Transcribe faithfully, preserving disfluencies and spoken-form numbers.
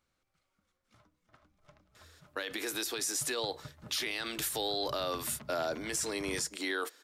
right? Because this place is still jammed full of uh, miscellaneous gear.